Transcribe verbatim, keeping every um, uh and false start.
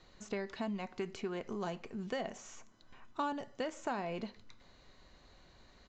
They're connected to it like this. On this side,